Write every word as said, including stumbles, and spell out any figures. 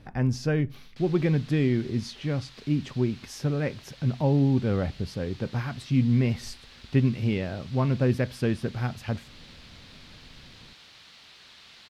And so what we're going to do is just each week select an older episode that perhaps you missed, didn't hear, one of those episodes that perhaps had